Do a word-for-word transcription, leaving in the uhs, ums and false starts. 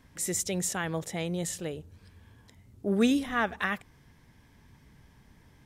existing simultaneously. We have act